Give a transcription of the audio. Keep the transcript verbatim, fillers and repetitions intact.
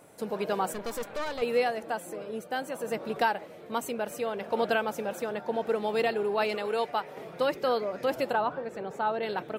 Un poquito más. Entonces, toda la idea de estas eh, instancias es explicar más inversiones, cómo traer más inversiones, cómo promover al Uruguay en Europa, todo esto, todo este trabajo que se nos abre en las próximas